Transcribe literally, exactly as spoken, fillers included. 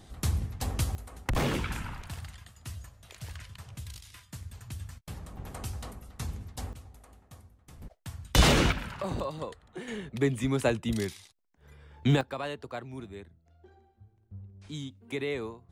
Oh, vencimos al Timer. Me acaba de tocar Murder. Y creo